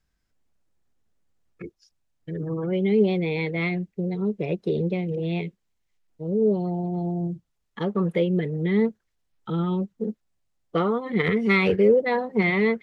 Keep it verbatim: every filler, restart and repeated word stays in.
Rồi nói nghe nè, đang nói kể chuyện cho nghe. Ở ờ, ở công ty mình á, ờ, có hả hai đứa đó hả,